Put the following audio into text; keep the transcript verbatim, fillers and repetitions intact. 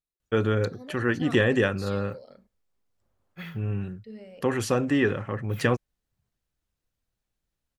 对对，哦，那好就是一点一像很点的，适合。嗯，都对，是三 d 的，还有什么姜